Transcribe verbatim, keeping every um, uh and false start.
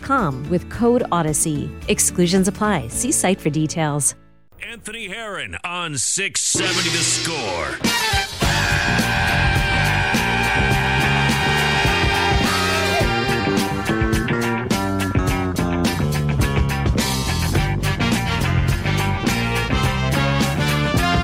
com with code Odyssey. Exclusions apply. See site for details. Anthony Herron on six seventy The Score.